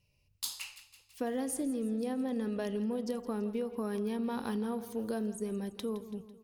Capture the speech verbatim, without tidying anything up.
Farasi ni mnyama nambari moja kwa mbio kwa wanyama anaofuga Mzee Matovu.